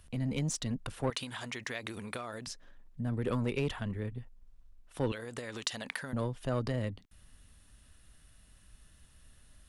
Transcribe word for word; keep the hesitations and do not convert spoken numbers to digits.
In an instant, the fourteen hundred dragoon guards numbered only eight hundred. Fuller, their lieutenant colonel, fell dead.